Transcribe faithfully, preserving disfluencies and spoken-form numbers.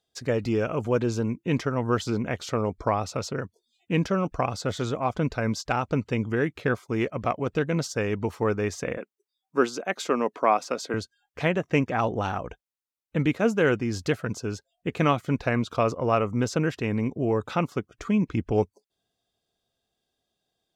idea of what is an internal versus an external processor. Internal processors oftentimes stop and think very carefully about what they're going to say before they say it, versus external processors kind of think out loud. And because there are these differences, it can oftentimes cause a lot of misunderstanding or conflict between people.